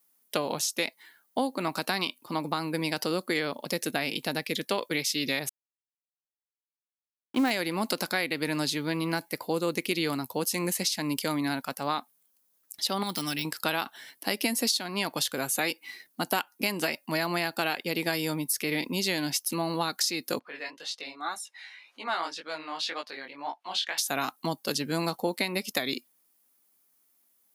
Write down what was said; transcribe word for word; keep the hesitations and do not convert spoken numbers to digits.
と押して、多くの方にこの番組が届くようお手伝いいただけると嬉しいです。今よりもっと高いレベルの自分になって行動できるようなコーチングセッションに興味のある方は、ショーノートのリンクから体験セッションにお越しください。また、現在、もやもやからやりがいを見つけるにじゅうの質問ワークシートをプレゼントしています。今の自分のお仕事よりも、もしかしたらもっと自分が貢献できたり、